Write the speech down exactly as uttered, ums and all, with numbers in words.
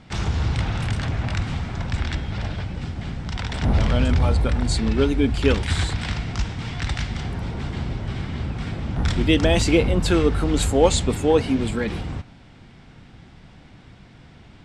Red Empire's gotten some really good kills. We did manage to get into Lacum's force before he was ready.